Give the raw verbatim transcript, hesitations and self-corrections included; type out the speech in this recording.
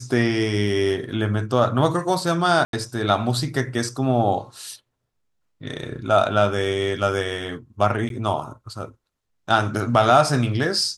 este, le meto a, no me acuerdo cómo se llama, este, la música que es como eh, la, la de, la de Barry, no, o sea, ah, de- baladas en inglés,